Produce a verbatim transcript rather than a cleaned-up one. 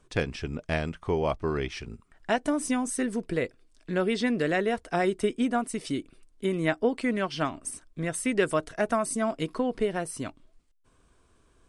tension and cooperation. Attention, s'il vous plaît. L'origine de l'alerte a été identifiée. Il n'y a aucune urgence. Merci de votre attention et coopération.